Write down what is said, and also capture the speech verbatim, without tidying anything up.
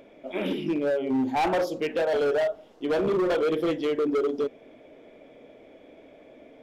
Hammers పెట్టారా లేదా ఇవన్నీ కూడా వెరిఫై చేయడం జరుగుతుంది.